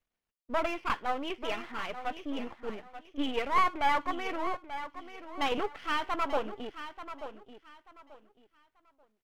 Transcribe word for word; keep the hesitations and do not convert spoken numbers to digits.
บริษัทเรานี่เสียหายเพราะทีมคุณกี่รอบแล้วก็ไม่รู้ไหนลูกค้าจะมาบ่นอีก